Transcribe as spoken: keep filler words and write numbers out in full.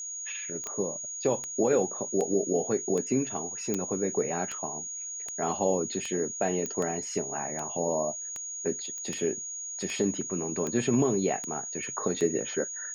时刻。就我有可我我我会我经常性的会被鬼压床，然后就是半夜突然醒来，然后呃就就是就身体不能动，就是梦魇嘛，就是科学解释。